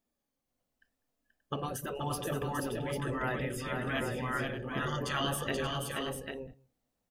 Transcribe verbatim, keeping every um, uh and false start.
Amongst the most important main varieties here are red, yellow, jealous, and jealous, and